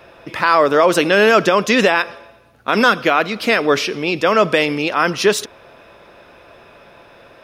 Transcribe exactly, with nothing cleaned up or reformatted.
power. They're always like, no, no, no, don't do that. I'm not God. You can't worship me. Don't obey me. I'm just